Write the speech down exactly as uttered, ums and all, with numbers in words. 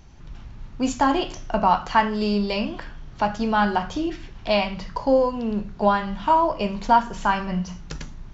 we studied about Tan Lee Leng, Fatimah Lateef and Koh Nguang How in class assignment